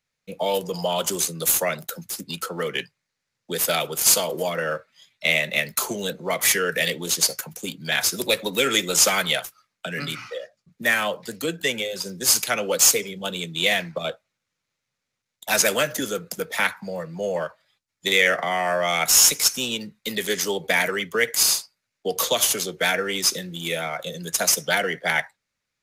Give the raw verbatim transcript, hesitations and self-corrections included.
all of the modules in the front completely corroded with uh, with salt water and and coolant ruptured, and it was just a complete mess. It looked like literally lasagna underneath mm. there. Now, the good thing is, and this is kind of what saved me money in the end, but as I went through the, the pack more and more, there are uh, sixteen individual battery bricks, well, clusters of batteries in the uh, in the Tesla battery pack.